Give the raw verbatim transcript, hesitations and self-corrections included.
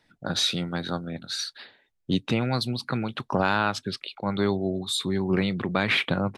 assim, mais ou menos. E tem umas músicas muito clássicas que quando eu ouço eu lembro bastante